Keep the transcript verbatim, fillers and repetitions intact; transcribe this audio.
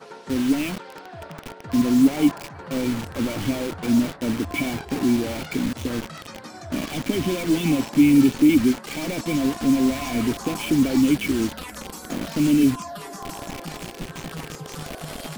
the lamp and the light of, of our heart and of, of the path that we walk in. So uh, I pray for that one that's being deceived, is caught up in a, in a lie. Deception by nature. Uh, someone is